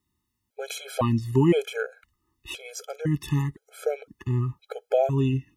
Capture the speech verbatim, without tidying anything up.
When she finds Voyager, she is under attack from the Kabali